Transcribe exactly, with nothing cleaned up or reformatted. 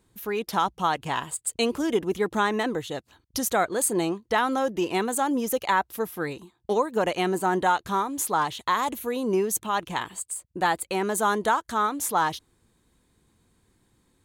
free top podcasts included with your Prime membership. To start listening, download the Amazon Music app for free or go to amazon.com slash ad-free news podcasts. That's amazon.com slash